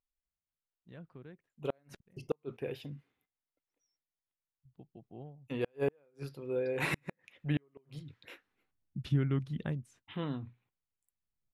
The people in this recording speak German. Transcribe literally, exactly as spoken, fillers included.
Ja, korrekt. dreiundzwanzig Doppelpärchen. Bo, bo, bo. Ja, ja, ja, siehst du, äh, Biologie. Biologie eins. Hm.